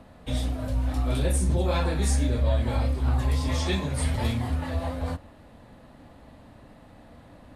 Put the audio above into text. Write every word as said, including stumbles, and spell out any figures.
Bei der letzten Probe hat er Whisky dabei gehabt, um die richtige Stimmung zu bringen.